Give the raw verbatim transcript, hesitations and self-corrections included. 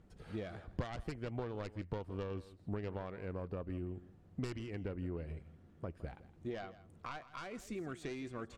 Yeah. But I think that more than likely both of those, Ring of Honor, M L W, maybe N W A, like that. Yeah. I, I see Mercedes Martinez